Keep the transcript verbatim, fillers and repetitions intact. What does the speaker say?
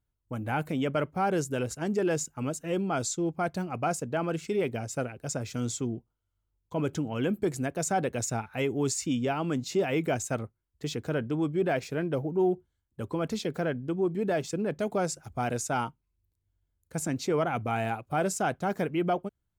wanda hakan ya bar Paris da Los Angeles a matsayin masu fatan a ba su damar shirya gasar a ƙasashensu. Kwamitin Olympics na ƙasa da ƙasa I O C ya amince a yi gasar ta shekarar dubu biyu da ashirin da hudu da kuma ta shekarar dubu biyu da ashirin da takwas a Farisa. Kasancewar a baya, Farisa ta karɓi bakun